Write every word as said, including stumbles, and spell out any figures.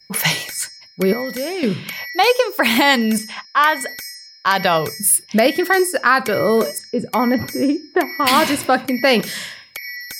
face. We all do. Making friends as adults. Making friends as adults is honestly the hardest fucking thing.